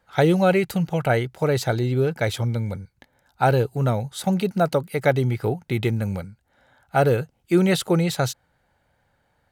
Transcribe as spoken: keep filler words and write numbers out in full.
हायुंआरि थुनफावथाय फरायसालिबो गायसनदोंमोन आरो उनाव संगीत नाटक एकादेमीखौ दैदेनदोंमोन, आरो इउनेस्क'नि सासे